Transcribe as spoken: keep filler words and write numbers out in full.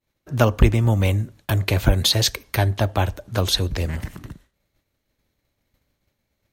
del primer moment en què Francesc canta part del seu tema.